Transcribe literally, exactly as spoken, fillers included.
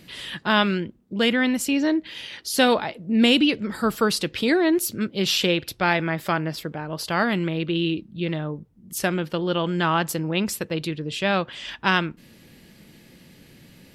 um, later in the season. So I, maybe her first appearance is shaped by my fondness for Battlestar, and maybe, you know, some of the little nods and winks that they do to the show. Um,